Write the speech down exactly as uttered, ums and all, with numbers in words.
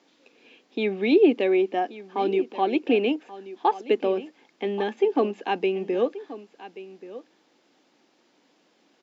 He reiterated how new polyclinics, hospitals and nursing homes are being built